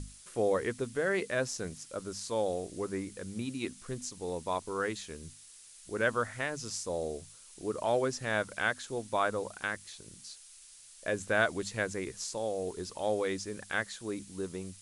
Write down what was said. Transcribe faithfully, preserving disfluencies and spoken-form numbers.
For if the very essence of the soul were the immediate principle of operation, whatever has a soul would always have actual vital actions, as that which has a soul is always an actually living